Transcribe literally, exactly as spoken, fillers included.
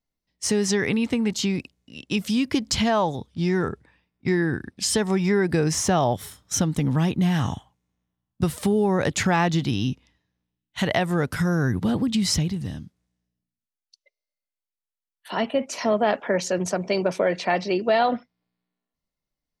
So is there anything that you, if you could tell your your several year ago self something right now, before a tragedy had ever occurred, what would you say to them? If I could tell that person something before a tragedy, well,